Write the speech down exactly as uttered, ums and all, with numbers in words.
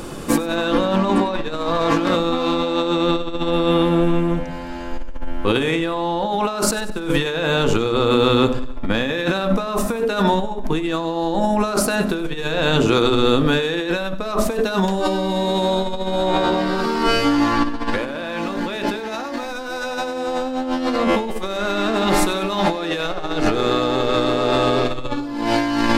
vers le voyage. Prions la Sainte Vierge, mais l'imparfait amour. Prions la Sainte Vierge, mais l'imparfait amour. Qu'elle nous prête la main pour faire ce long voyage.